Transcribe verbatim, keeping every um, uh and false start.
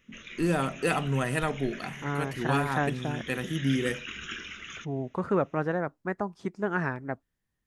เอื้อเอื้ออำนวยให้เราปลูกอ่ะอ่าก็ถือใช่ว่าเป็นใช่ใช่เป็นอะไรที่ดีเลย ถูกก็คือแบบเราจะได้แบบไม่ต้องคิดเรื่องอาหารแบบ